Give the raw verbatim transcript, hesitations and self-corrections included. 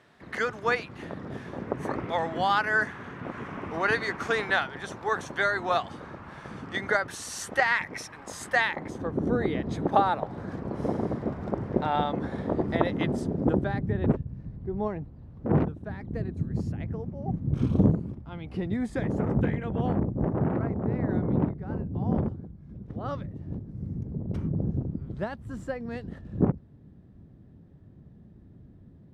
good weight for, or water or whatever you're cleaning up. It just works very well. You can grab stacks and stacks for free at Chipotle. Um, and it, it's the fact that it's, good morning, the fact that it's recyclable, I mean, can you say sustainable? Right there, I mean, you got it all. Love it. That's the segment.